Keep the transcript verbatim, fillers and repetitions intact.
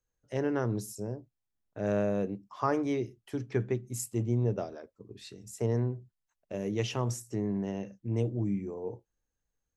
En önemlisi e, hangi tür köpek istediğinle de alakalı bir şey. Senin e, yaşam stiline ne uyuyor?